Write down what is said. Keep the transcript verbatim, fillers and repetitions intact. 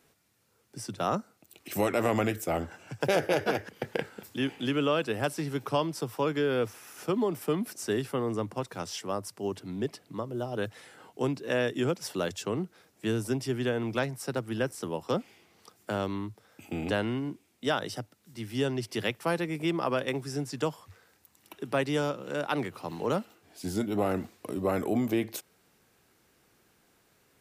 Bist du da? Ich wollte einfach mal nichts sagen. Liebe Leute, herzlich willkommen zur Folge fünfundfünfzig von unserem Podcast Schwarzbrot mit Marmelade. Und äh, ihr hört es vielleicht schon, wir sind hier wieder in dem gleichen Setup wie letzte Woche. Ähm, mhm. Denn, ja, ich habe die Viren nicht direkt weitergegeben, aber irgendwie sind sie doch bei dir äh, angekommen, oder? Sie sind über einen über einen Umweg